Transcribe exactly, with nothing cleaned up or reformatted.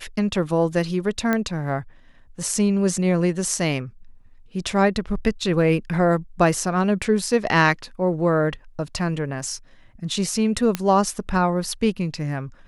interval that he returned to her. The scene was nearly the same. He tried to propitiate her by some unobtrusive act or word of tenderness, and she seemed to have lost the power of speaking to him,